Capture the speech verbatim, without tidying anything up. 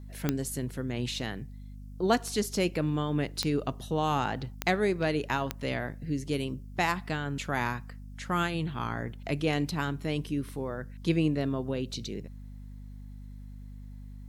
from this information. Let's just take a moment to applaud everybody out there who's getting back on track, trying hard. Again, Tom, thank you for giving them a way to do that.